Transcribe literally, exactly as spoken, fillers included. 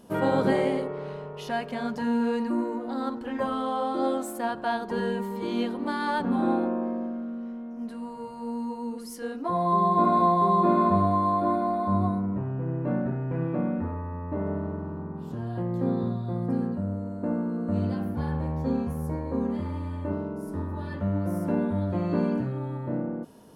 forêt. Chacun de nous implore sa part de firmament. Doucement, chacun de nous est la femme qui soulève son voile ou son rideau.